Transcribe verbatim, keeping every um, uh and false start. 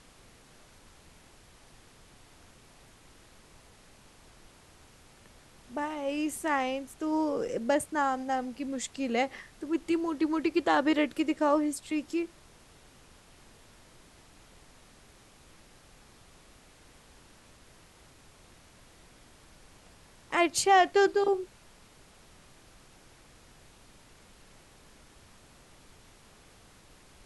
भाई साइंस तो बस नाम नाम की मुश्किल है। तुम इतनी मोटी मोटी किताबें रट के दिखाओ हिस्ट्री की। अच्छा तो तुम